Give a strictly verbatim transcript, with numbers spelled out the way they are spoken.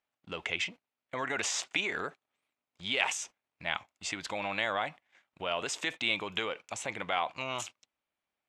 location. And we're going to go to sphere. Yes. Now, you see what's going on there, right? Well, this fifty ain't going to do it. I was thinking about mm,